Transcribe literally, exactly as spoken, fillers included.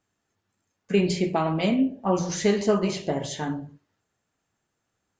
Principalment, els ocells el dispersen.